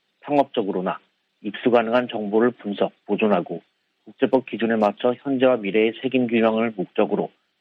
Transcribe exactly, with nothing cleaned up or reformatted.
상업적으로나 입수 가능한 정보를 분석, 보존하고 국제법 기준에 맞춰 현재와 미래의 책임 균형을 목적으로